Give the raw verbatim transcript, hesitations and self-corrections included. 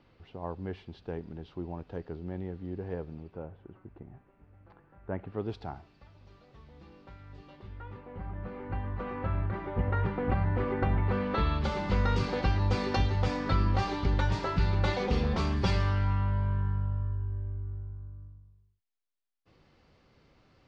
So our mission statement is we want to take as many of you to heaven with us as we can. Thank you for this time.